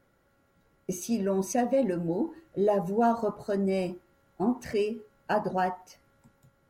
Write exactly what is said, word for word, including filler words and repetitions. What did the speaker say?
Si l'on savait le mot, la voix reprenait: Entrez, à droite.